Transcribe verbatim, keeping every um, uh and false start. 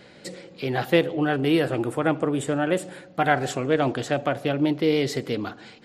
en hacer unas medidas, aunque fueran provisionales, para resolver, aunque sea parcialmente, ese tema.